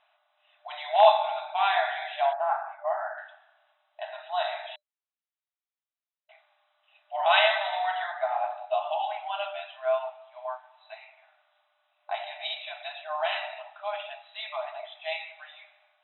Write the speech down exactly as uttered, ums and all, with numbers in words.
When you walk through the fire, you shall not be burned, and the flames shall not. For I am the Lord your God, the Holy One of Israel, your Savior. I give each of this your ransom, Cush and Seba, in exchange for you.